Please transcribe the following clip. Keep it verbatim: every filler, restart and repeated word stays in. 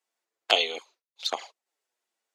أيوه، صح.